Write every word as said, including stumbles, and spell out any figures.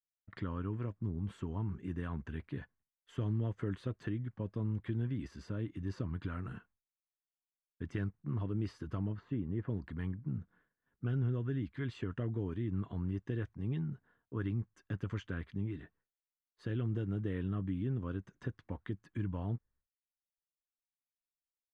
Klar over at noen så ham i det antrekket, så han må ha følt seg trygg på at han kunne vise seg i de samme klærne. Betjenten hadde mistet ham av syne i folkemengden, men hun hadde likevel kjørt av gårde i den angitte retningen og ringt etter forsterkninger, selv om denne delen av byen var et tettpakket urbant